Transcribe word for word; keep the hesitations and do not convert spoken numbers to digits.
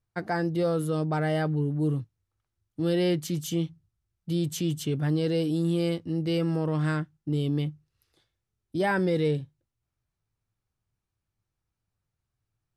aka ndị ọzọ gbara ya gburugburu nwere echichi dị iche iche banyere ihe ndị mụrụ ha na-eme. Ya mere